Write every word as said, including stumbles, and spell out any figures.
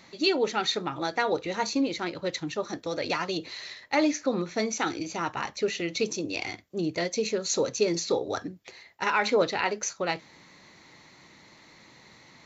业务上是忙了，但我觉得他心理上也会承受很多的压力。 Alex 跟我们分享一下吧，就是这几年你的这些所见所闻，而且我知道 Alex 后来